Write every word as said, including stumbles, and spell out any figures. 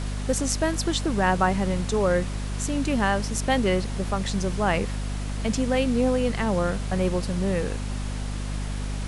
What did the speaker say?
The suspense which the rabbi had endured seemed to have suspended the functions of life, and he lay nearly an hour unable to move.